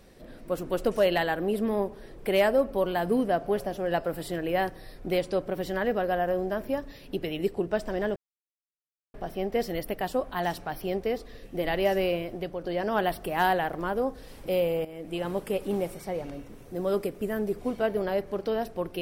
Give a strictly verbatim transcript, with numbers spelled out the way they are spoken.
Por supuesto, por el alarmismo creado, por la duda puesta sobre la profesionalidad de estos profesionales, valga la redundancia, y pedir disculpas también a los pacientes, en este caso a las pacientes del área de, de Puerto Llano, a las que ha alarmado, eh, digamos que innecesariamente. De modo que pidan disculpas de una vez por todas, porque